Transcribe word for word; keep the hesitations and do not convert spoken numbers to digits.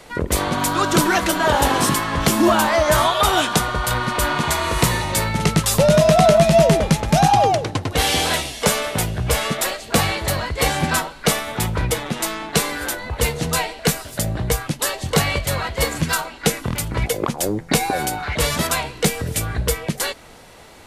Don't you recognize who I am?